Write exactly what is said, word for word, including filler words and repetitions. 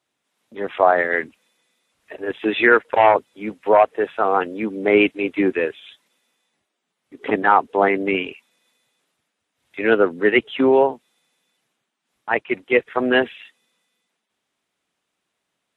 you're fired, and this is your fault. You brought this on. You made me do this. You cannot blame me. Do you know the ridicule I could get from this?